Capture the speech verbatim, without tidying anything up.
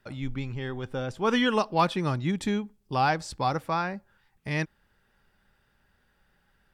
you being here with us, whether you're lo- watching on YouTube, live, Spotify, and